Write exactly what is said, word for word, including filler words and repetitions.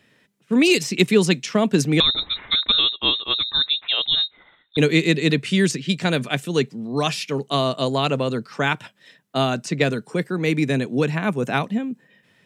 For me, it's, it feels like Trump is me. You know, it, it appears that he kind of, I feel like, rushed a, a lot of other crap uh, together quicker maybe than it would have without him.